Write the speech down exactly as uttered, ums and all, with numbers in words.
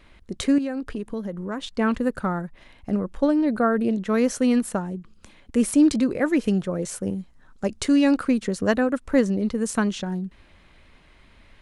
The two young people had rushed down to the car and were pulling their guardian joyously inside. They seemed to do everything joyously, like two young creatures let out of prison into the sunshine.